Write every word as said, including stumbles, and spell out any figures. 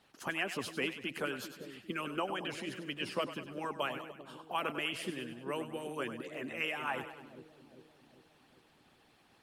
financial space because, you know, no industry is going to be disrupted more by automation and robo and, and A I